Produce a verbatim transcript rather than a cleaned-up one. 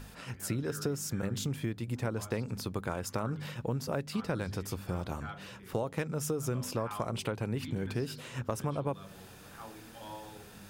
Ziel ist es, Menschen für digitales Denken zu begeistern und I T-Talente zu fördern. Vorkenntnisse sind laut Veranstalter nicht nötig, was man aber